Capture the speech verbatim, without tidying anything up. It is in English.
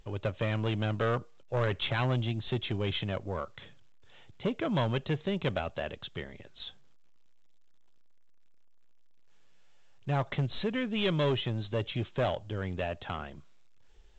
with a family member, or a challenging situation at work. Take a moment to think about that experience. Now consider the emotions that you felt during that time.